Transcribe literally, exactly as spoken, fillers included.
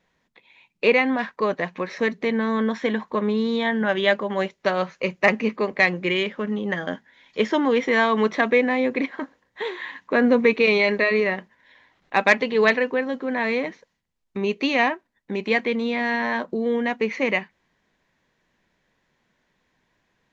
Eran mascotas, por suerte no, no se los comían, no había como estos estanques con cangrejos ni nada. Eso me hubiese dado mucha pena, yo creo, cuando pequeña en realidad. Aparte que igual recuerdo que una vez mi tía, mi tía tenía una pecera.